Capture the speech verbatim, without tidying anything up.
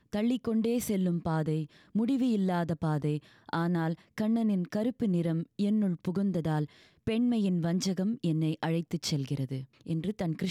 தள்ளிக்கொண்டே செல்லும் பாதை, முடிவு இல்லாத பாதை. ஆனால் கண்ணனின் கருப்பு நிறம் என்னுள் புகுந்ததால் பெண்மையின் வஞ்சகம் என்னை அழைத்துச் செல்கிறது என்று தன்